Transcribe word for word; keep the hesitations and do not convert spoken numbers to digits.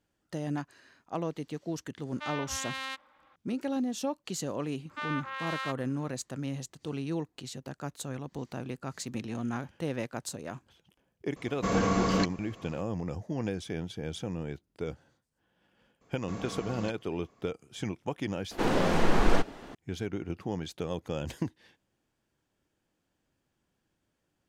Aloitit jo kuusikymmentäluvun alussa. Minkälainen shokki se oli, kun Varkauden nuoresta miehestä tuli julkkis, jota katsoi lopulta yli kaksi miljoonaa T V-katsojaa? Erkki Raatanen kutsui yhtenä aamuna huoneeseensa ja sanoi, että hän on tässä vähän ajatellut, että sinut vakinaistetaan ja se ryhdyt huomista alkaen